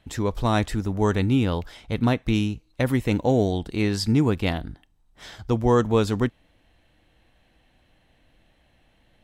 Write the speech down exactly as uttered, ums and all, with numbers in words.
To apply to the word anil, it might be, everything old is new again. The word was originally